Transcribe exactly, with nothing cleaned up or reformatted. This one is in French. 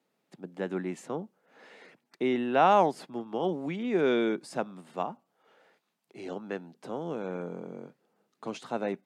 d'adolescent. Et là, en ce moment, oui, euh, ça me va. Et en même temps, euh, quand je travaille